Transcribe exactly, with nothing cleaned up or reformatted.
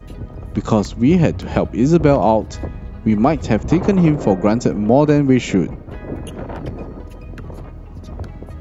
Because we had to help Isabelle out, we might have taken him for granted more than we should.